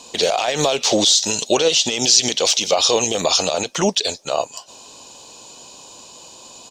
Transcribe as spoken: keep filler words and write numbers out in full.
Wieder einmal pusten oder ich nehme Sie mit auf die Wache und wir machen eine Blutentnahme.